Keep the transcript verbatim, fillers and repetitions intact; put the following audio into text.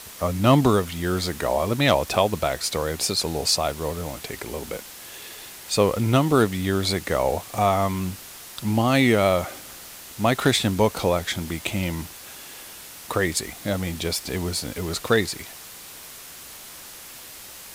a number of years ago, let me I'll tell the backstory. It's just a little side road. I want to take a little bit. So a number of years ago, um, my uh, my Christian book collection became crazy. I mean, just it was it was crazy.